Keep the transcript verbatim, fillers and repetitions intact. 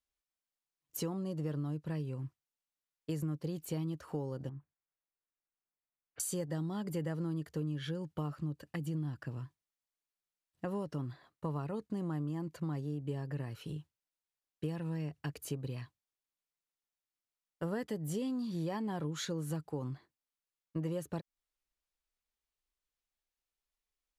Темный дверной проем. Изнутри тянет холодом. Все дома, где давно никто не жил, пахнут одинаково. Вот он, поворотный момент моей биографии. первое октября. В этот день я нарушил закон. Две спортивные